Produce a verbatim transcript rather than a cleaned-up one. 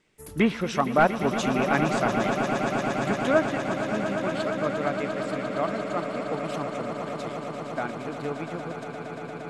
বিশ্ব সংবাদ পড়ছি আনিস আহমেদ। যুক্তরাষ্ট্রের প্রতিনিধি পরিষদ গত রাতে প্রেসিডেন্ট ডোনাল্ড ট্রাম্পকে অভিশংসন করেছে। তার বিরুদ্ধে অভিযোগ